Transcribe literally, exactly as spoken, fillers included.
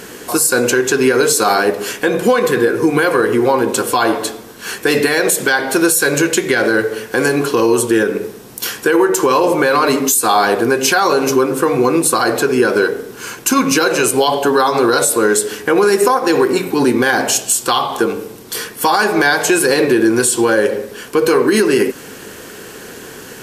the center to the other side and pointed at whomever he wanted to fight. They danced back to the center together and then closed in. There were twelve men on each side, and the challenge went from one side to the other. Two judges walked around the wrestlers, and when they thought they were equally matched, stopped them. Five matches ended in this way, but the really